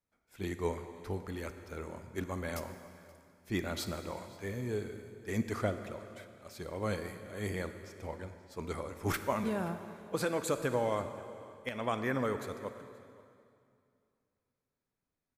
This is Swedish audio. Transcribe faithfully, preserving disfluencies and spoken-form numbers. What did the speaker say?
flyg- och tågbiljetter och vill vara med och fira en sån här dag. Det är, ju, det är inte självklart. Alltså jag, var, jag är helt tagen, som du hör, fortfarande. Ja. Och sen också att det var, en av anledningarna var ju också att det var